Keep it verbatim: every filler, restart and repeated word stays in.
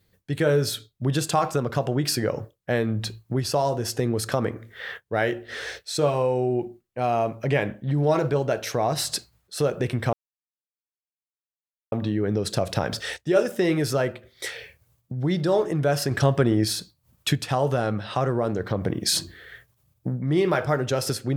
because we just talked to them a couple weeks ago and we saw this thing was coming, right? So um, again, you want to build that trust so that they can come to you in those tough times. The other thing is like, we don't invest in companies to tell them how to run their companies. Me and my partner Justice, we